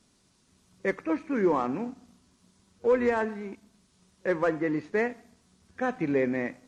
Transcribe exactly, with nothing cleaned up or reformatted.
Εκτός του Ιωάννου, όλοι οι άλλοι Ευαγγελιστές κάτι λένε